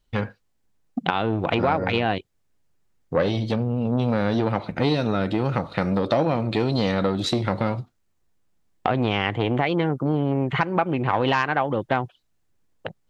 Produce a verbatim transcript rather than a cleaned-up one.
ha. Ừ, quậy quá quậy À, ơi. vậy trong nhưng mà du học ấy là kiểu học hành đồ tốt không, kiểu nhà đồ siêng học không? Ở nhà thì em thấy nó cũng thánh bấm điện thoại la nó đâu được đâu.